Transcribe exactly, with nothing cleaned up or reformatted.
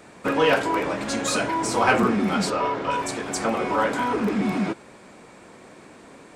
Well, you have to wait like two seconds, so I have room to mess up, but it's, it's coming up right now.